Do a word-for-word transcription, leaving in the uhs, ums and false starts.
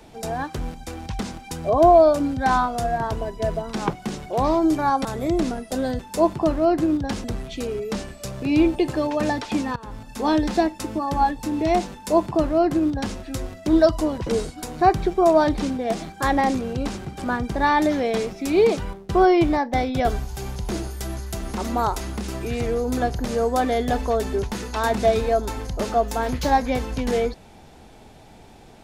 ఓం రామ రామ జపః ఓం రామ అని మంటలు ఒక్కరోజు ఉన్నట్లిచ్చి ఈ ఇంటికి ఎవరు వచ్చినా వాళ్ళు చచ్చిపోవాల్సిందే, ఒక్కరోజు ఉండొచ్చు ఉండకూడదు చచ్చిపోవాల్సిందే అనని మంత్రాలు వేసి పోయిన దయ్యం. అమ్మ ఈ రూమ్లకు ఎవరు వెళ్ళకూడదు, ఆ దయ్యం ఒక మంత్ర జట్టి వేసి